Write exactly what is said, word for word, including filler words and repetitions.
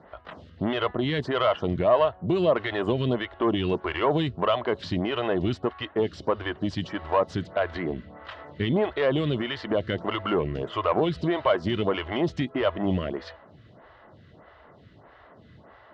Мероприятие Russian Gala было организовано Викторией Лопыревой в рамках Всемирной выставки Экспо две тысячи двадцать один. Эмин и Алена вели себя как влюбленные, с удовольствием позировали вместе и обнимались.